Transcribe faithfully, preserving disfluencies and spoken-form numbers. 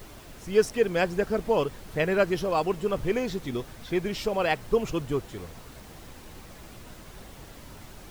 সিএসকের match দেখার পর ফ্যানেরা যেসব আবর্জনা ফেলে এসেছিল সে দৃশ্য আমার একদম সহ্য হচ্ছিল না।